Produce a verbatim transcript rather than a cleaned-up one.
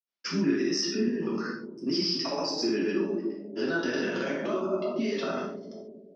Schule ist Bildung, nicht Ausbildung, erinnert der Rektor Peter.